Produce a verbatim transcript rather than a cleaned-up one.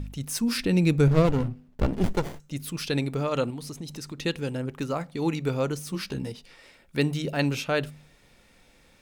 die zuständige Behörde, dann ist das die zuständige Behörde, dann muss das nicht diskutiert werden. Dann wird gesagt, jo, die Behörde ist zuständig. Wenn die einen Bescheid